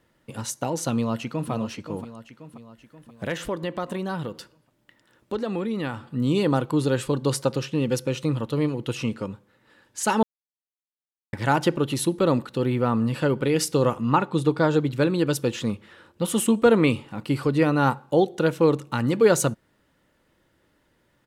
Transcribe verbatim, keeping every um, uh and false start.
a stal sa miláčikom fanúšikov. Rashford nepatrí na hrot. Podľa Mourinha nie je Marcus Rashford dostatočne nebezpečným hrotovým útočníkom. Samozrejme, ak hráte proti súperom, ktorí vám nechajú priestor, Marcus dokáže byť veľmi nebezpečný. No sú súpermi, akí chodia na Old Trafford a neboja sa